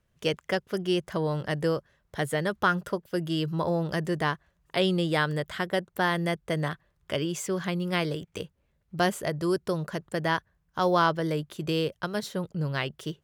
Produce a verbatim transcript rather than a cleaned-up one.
Cake ꯀꯛꯄꯒꯤ ꯊꯧꯑꯣꯡ ꯑꯗꯨ ꯐꯖꯅ ꯄꯥꯡꯊꯣꯛꯄꯒꯤ ꯃꯑꯣꯡ ꯑꯗꯨꯗ ꯑꯩꯅ ꯌꯥꯝꯅ ꯊꯥꯒꯠꯄ ꯅꯠꯇꯅ ꯀꯔꯤꯁꯨ ꯍꯥꯏꯅꯤꯡꯉꯥꯏ ꯂꯩꯇꯦ꯫ ꯕꯁ ꯑꯗꯨ ꯇꯣꯡꯈꯠꯄꯗ ꯑꯋꯥꯕ ꯂꯩꯈꯤꯗꯦ ꯑꯃꯁꯨꯡ ꯅꯨꯡꯉꯥꯏꯈꯤ꯫